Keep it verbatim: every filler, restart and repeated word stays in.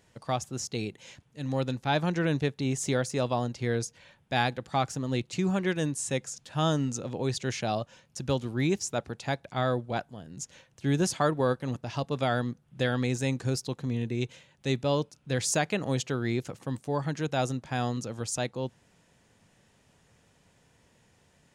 across the state, and more than five hundred fifty C R C L volunteers bagged approximately two hundred six tons of oyster shell to build reefs that protect our wetlands. Through this hard work and with the help of our their amazing coastal community, they built their second oyster reef from four hundred thousand pounds of recycled